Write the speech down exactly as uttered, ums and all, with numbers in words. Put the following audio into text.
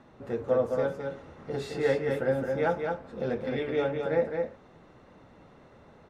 de conocer es si hay diferencia, el equilibrio entre